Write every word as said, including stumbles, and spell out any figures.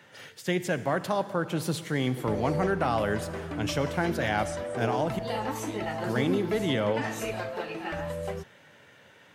States that Bartel purchased the stream for one hundred dollars on Showtime's app, and all he grainy video